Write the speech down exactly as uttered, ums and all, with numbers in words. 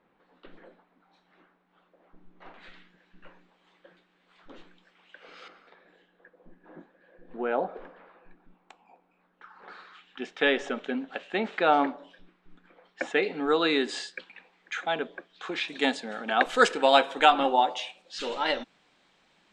Well, just tell you something. I think um, Satan really is trying to push against me right now. First of all, I forgot my watch, so I have